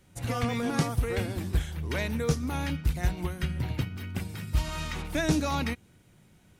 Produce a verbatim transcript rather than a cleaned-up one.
Coming, my friend, when no man can work. Thank God.